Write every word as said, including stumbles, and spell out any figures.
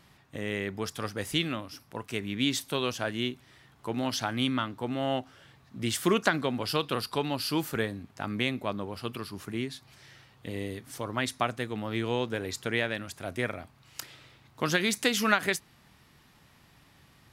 eh, vuestros vecinos, porque vivís todos allí, cómo os animan, cómo disfrutan con vosotros, cómo sufren también cuando vosotros sufrís. Eh, formáis parte, como digo, de la historia de nuestra tierra. Conseguisteis una gestión